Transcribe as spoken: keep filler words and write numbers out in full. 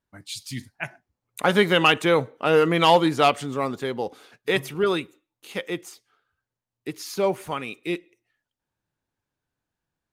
Might just do that. I think they might too. I mean, all these options are on the table. It's really, it's, it's so funny. It,